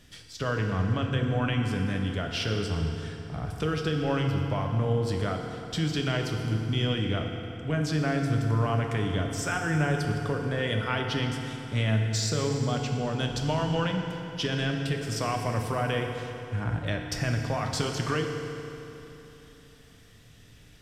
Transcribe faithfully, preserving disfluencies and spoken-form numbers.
starting on Monday mornings, and then you got shows on uh, Thursday mornings with Bob Knowles. You got Tuesday nights with Luke Neal. You got Wednesday nights with Veronica. You got Saturday nights with Courtney and Hijinks, and so much more. And then tomorrow morning, Jen M kicks us off on a Friday uh, at ten o'clock. So it's a great